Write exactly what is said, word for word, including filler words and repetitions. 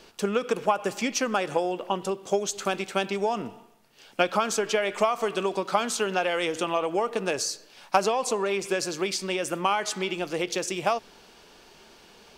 to look at what the future might hold until post twenty twenty-one. Now, Councillor Jerry Crawford, the local councillor in that area who's done a lot of work in this, has also raised this as recently as the March meeting of the H S E Health.